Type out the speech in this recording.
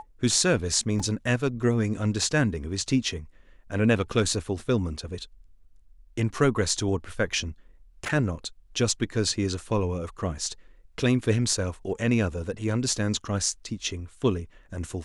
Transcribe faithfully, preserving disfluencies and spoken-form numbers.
whose service means an ever-growing understanding of his teaching and an ever-closer fulfillment of it. In progress toward perfection, cannot, just because he is a follower of Christ, claim for himself or any other that he understands Christ's teaching fully and fulfills